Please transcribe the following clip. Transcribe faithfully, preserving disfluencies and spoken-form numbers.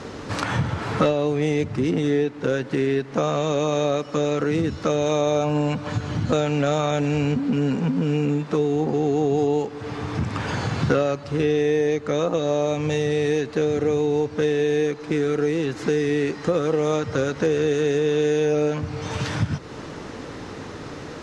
อวิคิตจิตาปริตังอนันตุสักเคกาเมจโรเปคิริสิขรตเต